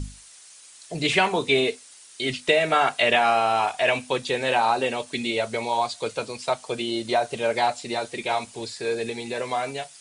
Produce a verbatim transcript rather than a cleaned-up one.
Diciamo che il tema era, era un po' generale, no? Quindi abbiamo ascoltato un sacco di, di altri ragazzi di altri campus dell'Emilia Romagna